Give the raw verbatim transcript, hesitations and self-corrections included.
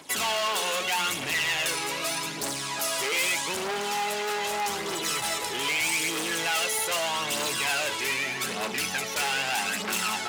svaga män. Det går, lilla saga, du har blivit en stjärna.